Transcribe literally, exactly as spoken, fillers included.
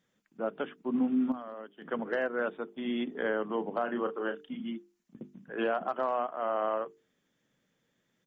د تش په نوم چې کوم غیر ریاستي لوبغاړي ورته ویل کېږي یا هغه